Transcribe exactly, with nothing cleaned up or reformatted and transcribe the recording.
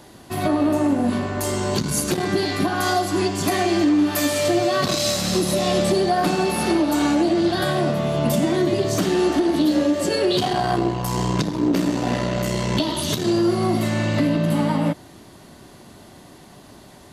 Oh, it's still because we turn us to life. We say to those who are in love, it can't be true cause you're too young. That's true.